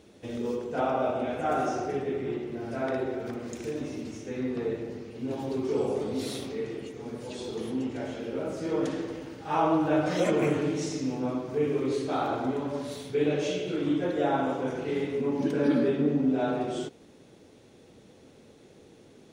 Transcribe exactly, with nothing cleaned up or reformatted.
Nell'ottava di Natale sapete che Natale per noi cristiani si distende in otto giorni, che come fossero l'unica celebrazione, ha un latino bellissimo, ma ve lo risparmio, ve la cito in italiano perché non prende nulla del suo